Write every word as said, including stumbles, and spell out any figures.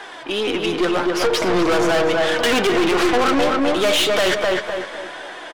и видела собственными глазами. Люди были в форме, я считаю,